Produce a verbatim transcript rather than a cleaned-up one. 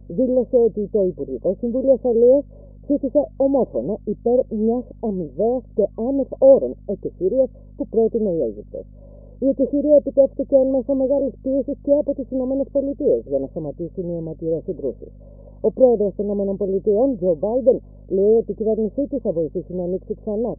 δήλωσε ότι το Υπουργικό Συμβούλιο Ασφαλείας ψήφισε ομόφωνα υπέρ μιας αμοιβαίας και άνευ όρων εκεχηρίας που πρότεινε η Αίγυπτος. Η εκεχηρία επιτεύχθηκε μέσω μεγάλης πίεσης και από τις ΗΠΑ για να σταματήσουν οι αιματηρές συγκρούσεις. Ο πρόεδρος των ΗΠΑ, Τζο Μπάιντεν, λέει ότι η κυβέρνησή του θα βοηθήσει να ανοίξει ξανά